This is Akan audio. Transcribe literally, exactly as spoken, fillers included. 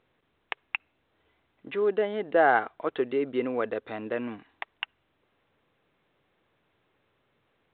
Dwowda nye da a ɔtɔ do ebien wɔ dapɛnda no mu.